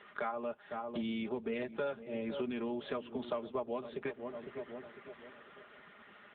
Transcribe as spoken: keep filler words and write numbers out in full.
Carla e Roberta, é, exonerou o Celso Gonçalves Barbosa, secretário.